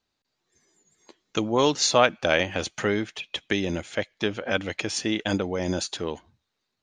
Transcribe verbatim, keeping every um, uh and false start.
The World Sight Day has proved to be an effective advocacy and awareness tool.